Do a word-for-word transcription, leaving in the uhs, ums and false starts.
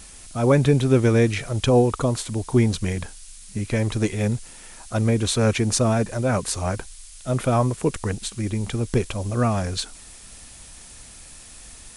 I went into the village and told Constable Queensmead. He came to the inn and made a search inside and outside, and found the footprints leading to the pit on the rise.